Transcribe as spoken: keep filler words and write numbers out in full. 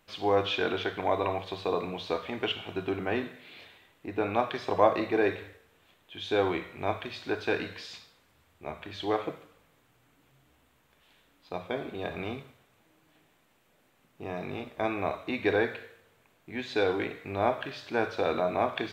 نصبوا هذا الشيء على شكل معادلة مختصرة المستقيم باش نحددوا الميل. إذا ناقص ربعة إيكغيك تساوي ناقص ثلاثة إكس ناقص واحد صافي. يعني يعني أن إيكغيك يساوي ناقص ثلاثة على ناقص